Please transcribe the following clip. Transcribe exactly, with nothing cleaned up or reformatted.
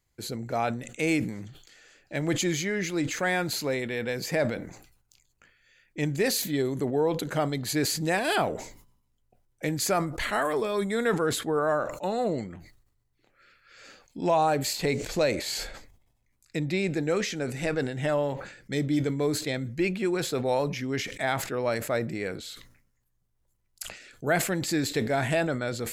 of God in Eden, and which is usually translated as heaven. In this view, the world to come exists now in some parallel universe where our own lives take place. Indeed, the notion of heaven and hell may be the most ambiguous of all Jewish afterlife ideas. References to Gehenna as a